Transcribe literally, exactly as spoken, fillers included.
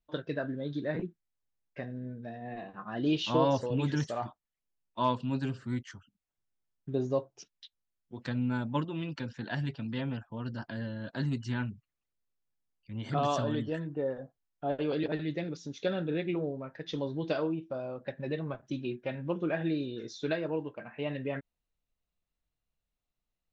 فتره كده قبل ما يجي الاهلي، كان آه، عليه شويه اه في صواريخ مودريتش. الصراحه. اه في مودرن فيوتشر. بالظبط. وكان برضو مين كان في الاهلي كان بيعمل الحوار ده؟ آه اليو ديانج كان يحب اه اليو الصواريخ. ديانج آه، ايوه اليو اليو ديانج، بس المشكله ان رجله ما كانتش مظبوطه قوي، فكانت نادرا ما بتيجي. كان برضو الاهلي السوليه برضو كان احيانا بيعمل.